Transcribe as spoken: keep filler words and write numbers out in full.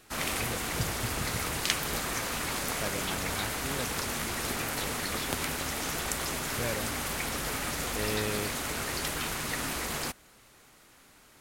Está bien manejado, pero eh,